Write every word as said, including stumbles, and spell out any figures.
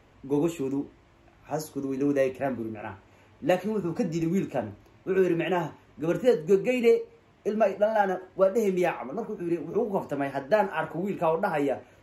gogoshodu xaaskoodu way la wadaagi karaan buu macnaha laakiin wuxuu ka diiday wiilkan wuxuu yiri macnaha gabarteed gogayde ilma dhalana waa dhehmiya camal markuu wuxuu wuxuu ku kaftamay haddaan arko wiilka oo dhahaya